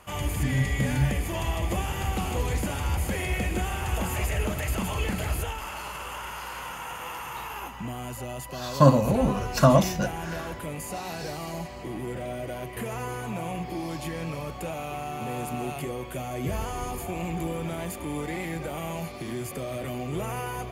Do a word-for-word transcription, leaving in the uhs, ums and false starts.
Confiei, vovó, pois afinal vocês inúteis só vão me atrasar. Mas as palavras nossa. Me alcançarão. Uraraka não pude notar. Mesmo que eu caia fundo na escuridão, estarão lá.